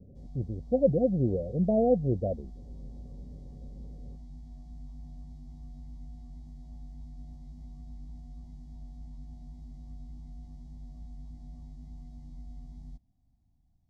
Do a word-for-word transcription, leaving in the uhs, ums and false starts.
It is said everywhere and by everybody.